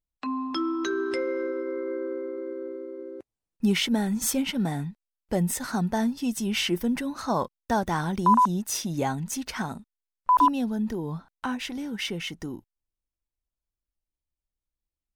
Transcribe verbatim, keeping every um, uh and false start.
女士们、先生们，本次航班预计十分钟后到达临沂启阳机场，地面温度二十六摄氏度。